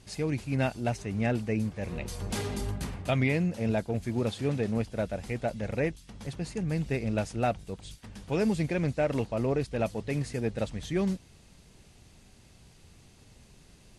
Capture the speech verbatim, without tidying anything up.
se origina la señal de Internet. También en la configuración de nuestra tarjeta de red, especialmente en las laptops, podemos incrementar los valores de la potencia de transmisión